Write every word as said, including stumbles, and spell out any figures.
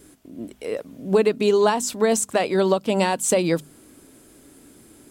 would it be less risk that you're looking at, say, your